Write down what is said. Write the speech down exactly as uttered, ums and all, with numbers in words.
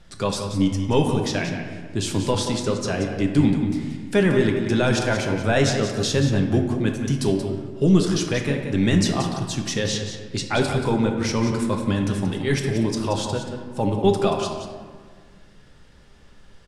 podcast niet mogelijk zijn. Dus fantastisch dat zij dit doen. Verder wil ik de luisteraars erop wijzen dat recent mijn boek met de titel honderd gesprekken, de mensen achter het succes, is uitgekomen met persoonlijke fragmenten van de eerste honderd gasten van de podcast.